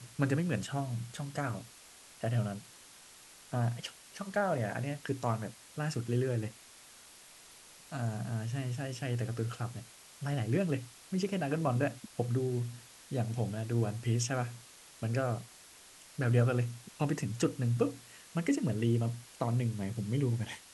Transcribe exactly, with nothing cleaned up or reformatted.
มันจะไม่เหมือนช่องช่องเก้าแถวๆนั้นอ่าไอ้ช่องช่องเก้าเนี่ยอันเนี้ยคือตอนแบบล่าสุดเรื่อยๆเลยอ่าอ่าใช่ใช่ใช่แต่การ์ตูนคลับเนี่ยหลายหลายเรื่องเลยไม่ใช่แค่ดราก้อนบอลด้วยผมดูอย่างผมนะดูวันพีซใช่ป่ะมันก็แบบเดียวกันเลยพอไปถึงจุดหนึ่งปุ๊บมันก็จะเหมือนรีมาตอนหนึ่งไหมผมไม่รู้เหมือนกัน